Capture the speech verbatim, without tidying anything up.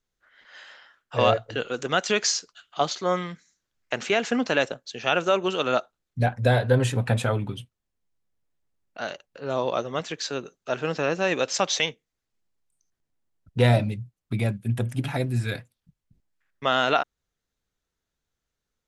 آه هو ذا ماتريكس اصلا كان في ألفين وثلاثة، بس مش عارف ده اول جزء ولا لا. لا، ده ده مش ما كانش اول جزء. آه، لو ذا ماتريكس ألفين وثلاثة يبقى تسعة وتسعين. جامد بجد، انت بتجيب الحاجات دي ازاي؟ ما لا،